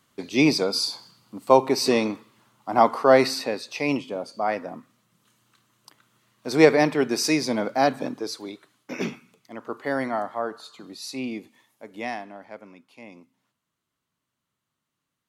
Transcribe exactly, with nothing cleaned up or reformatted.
of Jesus and focusing on how Christ has changed us by them. As we have entered the season of Advent this week and are preparing our hearts to receive again our heavenly King,